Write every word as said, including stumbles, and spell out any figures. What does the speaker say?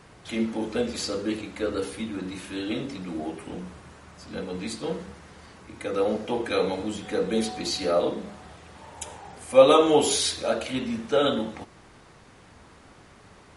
que é importante saber que cada filho é diferente do outro. Se lembra disso? E cada um toca uma música bem especial. Falamos acreditando